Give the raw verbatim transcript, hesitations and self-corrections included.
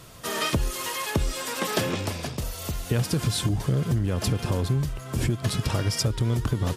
Erste Versuche im Jahr zweitausend führten zu Tageszeitungen privater